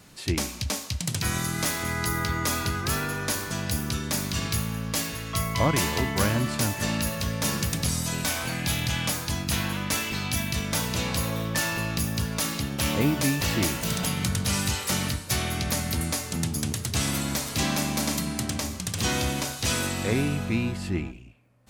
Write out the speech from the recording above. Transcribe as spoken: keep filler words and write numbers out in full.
Sí. Audio Brand Central. A B C. A B C.